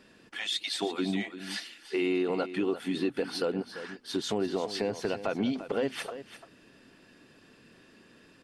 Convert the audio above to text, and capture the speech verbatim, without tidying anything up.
plus qui sont venus et on n'a pu refuser personne. Ce sont les anciens, c'est la famille, bref.